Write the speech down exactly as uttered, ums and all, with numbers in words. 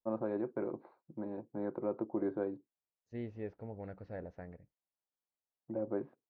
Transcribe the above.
no lo sabía yo, pero uf, me, me dio otro dato curioso ahí. Sí, sí, es como una cosa de la sangre. Vea pues.